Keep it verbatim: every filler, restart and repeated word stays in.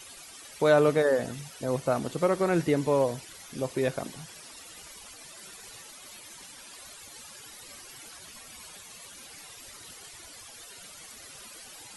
Fue algo que me gustaba mucho, pero con el tiempo lo fui dejando.